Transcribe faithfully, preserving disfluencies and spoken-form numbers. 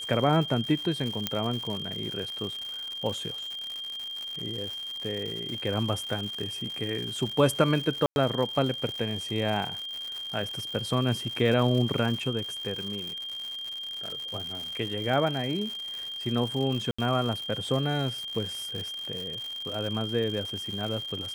escarbaban tantito y se encontraban con ahí restos óseos. Y este y que eran bastantes. Y que supuestamente toda la ropa le pertenecía a, a estas personas. Y que era un rancho de exterminio. Tal cual. Ajá. Que llegaban ahí. Si no funcionaban las personas, pues este además de, de asesinarlas, pues las